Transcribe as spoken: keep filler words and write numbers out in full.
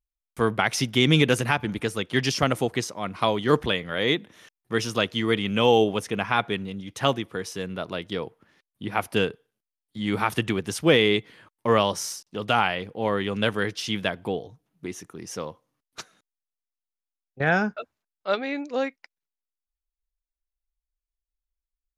for backseat gaming, it doesn't happen because like you're just trying to focus on how you're playing, right? Versus like you already know what's gonna happen, and you tell the person that like, yo, you have to, you have to do it this way, or else you'll die, or you'll never achieve that goal, basically. So, yeah. I mean, like,